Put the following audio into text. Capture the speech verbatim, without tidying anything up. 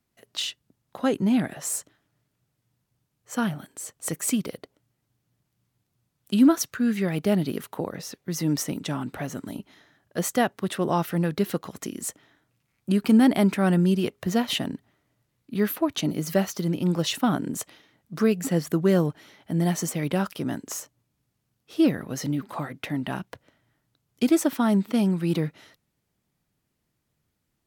quite near us. Silence succeeded. "You must prove your identity, of course," resumed Saint John presently, "a step which will offer no difficulties. You can then enter on immediate possession. Your fortune is vested in the English funds. Briggs has the will and the necessary documents." Here was a new card turned up. It is a fine thing, reader,